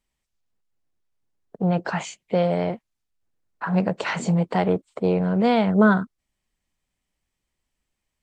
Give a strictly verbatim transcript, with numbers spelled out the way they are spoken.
寝かして、歯磨き始めたりっていうので、まあ、